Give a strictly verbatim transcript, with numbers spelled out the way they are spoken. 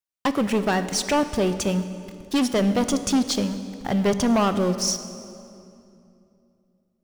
I could revive the straw plating, give them better teaching and better models.